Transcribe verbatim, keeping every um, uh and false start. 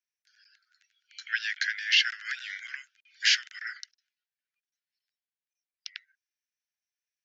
kumenyekanisha banki nkuru ishobora